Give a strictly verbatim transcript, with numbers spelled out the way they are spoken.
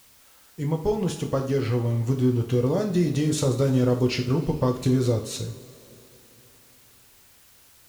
И мы полностью поддерживаем выдвинутую Ирландией идею создания рабочей группы по активизации.